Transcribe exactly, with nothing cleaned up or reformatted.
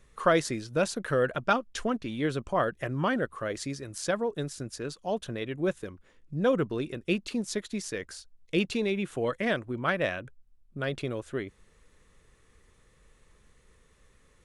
Crises thus occurred about twenty years apart, and minor crises in several instances alternated with them, notably in eighteen sixty-six, eighteen eighty-four, and, we might add, nineteen oh three.